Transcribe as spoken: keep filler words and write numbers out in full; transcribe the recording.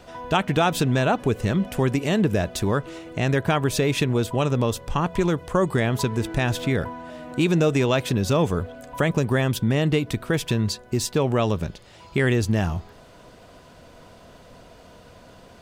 Doctor Dobson met up with him toward the end of that tour, and their conversation was one of the most popular programs of this past year. Even though the election is over, Franklin Graham's mandate to Christians is still relevant. Here it is now.